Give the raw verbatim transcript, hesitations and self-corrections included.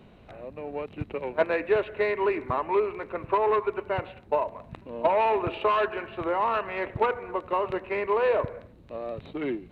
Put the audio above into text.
I don't know what you're talking about. And they just can't leave them. I'm losing the control of the Defense Department. Uh, All the sergeants of the Army are quitting because they can't live. I see.